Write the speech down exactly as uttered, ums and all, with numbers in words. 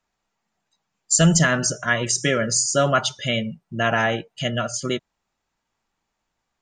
Sometimes I experience so much pain that I cannot sleep.